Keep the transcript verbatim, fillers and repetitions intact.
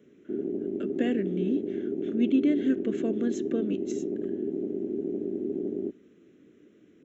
Apparently, we didn't have performance permits.